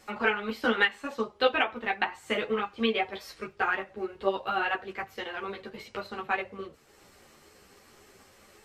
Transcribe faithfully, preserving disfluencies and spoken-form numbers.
ancora non mi sono messa sotto, però potrebbe essere un'ottima idea per sfruttare appunto uh, l'applicazione, dal momento che si possono fare comunque